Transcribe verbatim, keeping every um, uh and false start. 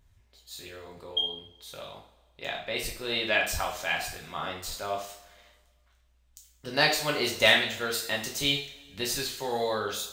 zero gold. So yeah, basically that's how fast it mines stuff. The next one is damage versus entity. This is for